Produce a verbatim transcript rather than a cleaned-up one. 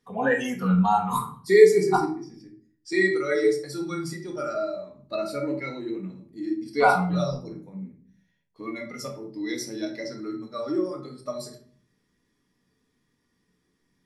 como lejito, hermano. Sí, sí, sí, ah. sí, sí, sí. Sí, pero ahí es, es un buen sitio para, para hacer lo que hago yo, ¿no? Y, y estoy claro. asociado con, con, con una empresa portuguesa ya que hace lo mismo que hago yo, entonces estamos